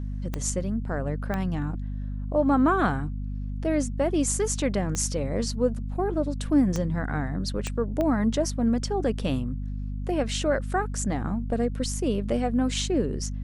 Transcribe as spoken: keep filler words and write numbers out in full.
to the sitting parlor, crying out, "Oh, Mamma, there's Betty's sister downstairs with the poor little twins in her arms, which were born just when Matilda came. They have short frocks now, but I perceive they have no shoes.